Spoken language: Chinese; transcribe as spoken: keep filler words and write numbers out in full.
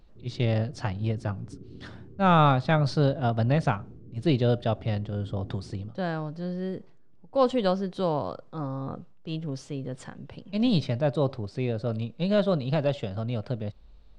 一些产业这样子。那像是呃 Vanessa， 你自己就是比较偏就是说 to C 嘛？对，我就是过去都是做呃 B to C 的产品。哎，你以前在做 to C 的时候，你应该说你一开始在选的时候，你有特别